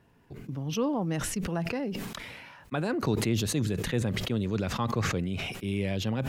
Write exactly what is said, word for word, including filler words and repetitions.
Bonjour, merci pour l'accueil. Madame Côté, je sais que vous êtes très impliquée au niveau de la francophonie et euh, j'aimerais